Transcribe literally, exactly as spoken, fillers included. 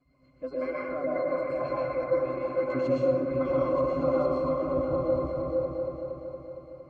As a matter of fact,